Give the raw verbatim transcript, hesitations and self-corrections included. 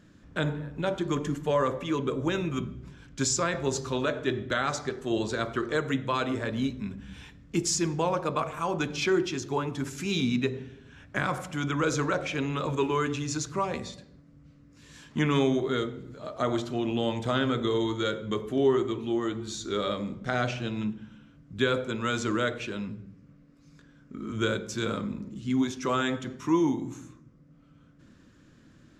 And not to go too far afield, but when the disciples collected basketfuls after everybody had eaten, it's symbolic about how the church is going to feed after the resurrection of the Lord Jesus Christ. You know, uh, I was told a long time ago that before the Lord's um, passion, death, and resurrection, that um, he was trying to prove